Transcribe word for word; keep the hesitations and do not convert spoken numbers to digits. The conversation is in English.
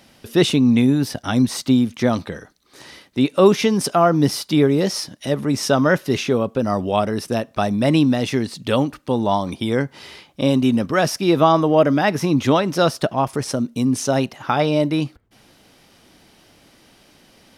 Fishing News, I'm Steve Junker. The oceans are mysterious. Every summer, fish show up in our waters that by many measures don't belong here. Andy Nabreski of On the Water magazine joins us to offer some insight. Hi, Andy.